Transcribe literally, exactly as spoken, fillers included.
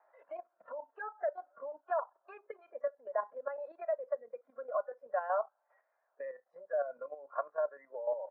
네, 본격적인 본격 일 등이 되셨습니다. 대망의 일 위가 되셨는데 기분이 어떠신가요? 네, 진짜 너무 감사드리고